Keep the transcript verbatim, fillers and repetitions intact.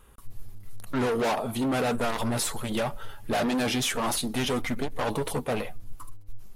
Le roi Vimalabhar Masouriya l'a aménagé sur un site déjà occupé par d'autres palais.